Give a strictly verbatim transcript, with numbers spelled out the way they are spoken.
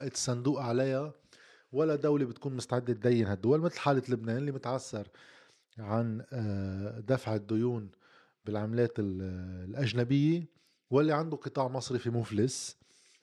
الصندوق عليها، ولا دولة بتكون مستعدة تدين هالدول، مثل حالة لبنان اللي متعثر عن دفع الديون بالعملات الأجنبية، واللي عنده قطاع مصرفي مفلس